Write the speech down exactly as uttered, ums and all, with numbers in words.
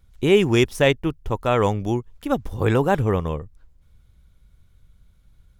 এই ৱেবছাইটটোত থকা ৰঙবোৰ কিবা ভয়লগা ধৰণৰ।